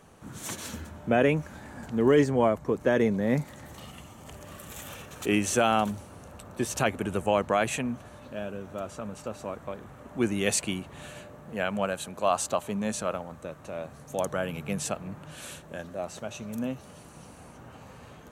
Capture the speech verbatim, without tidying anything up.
matting. And the reason why I've put that in there is um, just to take a bit of the vibration out of uh, some of the stuff, like, like with the Esky. You know, I might have some glass stuff in there, so I don't want that uh, vibrating against something and uh, smashing in there.